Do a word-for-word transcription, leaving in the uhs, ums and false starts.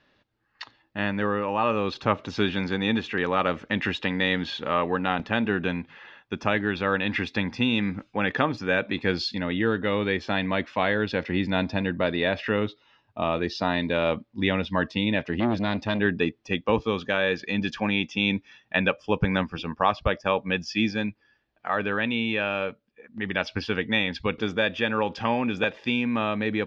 And there were a lot of those tough decisions in the industry. A lot of interesting names uh, were non-tendered, and the Tigers are an interesting team when it comes to that because, you know, a year ago they signed Mike Fiers after he's non-tendered by the Astros. Uh, they signed uh, Leonys Martin after he was non-tendered. They take both those guys into twenty eighteen, end up flipping them for some prospect help mid-season. Are there any, uh, maybe not specific names, but does that general tone, does that theme uh, maybe